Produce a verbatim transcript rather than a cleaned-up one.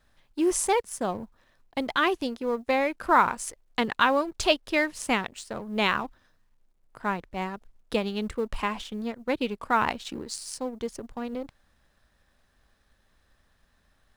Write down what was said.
You said so, and I think you were very cross, and I won't take care of Sancho now," cried Bab, getting into a passion, yet ready to cry, she was so disappointed.